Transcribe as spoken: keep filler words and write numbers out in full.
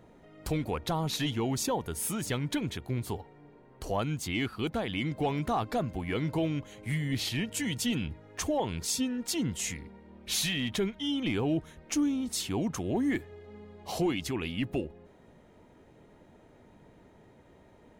通过扎实有效的思想政治工作，团结和带领广大干部员工与时俱进、创新进取、势争一流、追求卓越，绘就了一部